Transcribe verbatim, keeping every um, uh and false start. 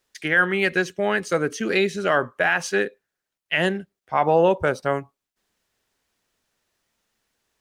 scare me at this point. So the two aces are Bassitt and Pablo Lopez, Tone.